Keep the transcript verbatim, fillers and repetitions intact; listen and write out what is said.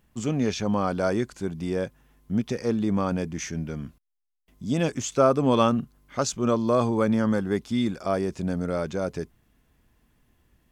uzun yaşamaya layıktır diye müteellimane düşündüm. Yine üstadım olan Hasbunallahu ve ni'mel vekil ayetine müracaat ettim.